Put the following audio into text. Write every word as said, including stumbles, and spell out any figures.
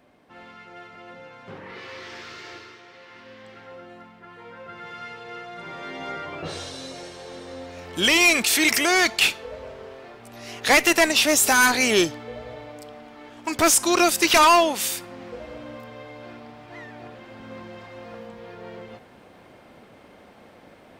Link, viel Glück! Rette deine Schwester Ariel! Und pass gut auf dich auf!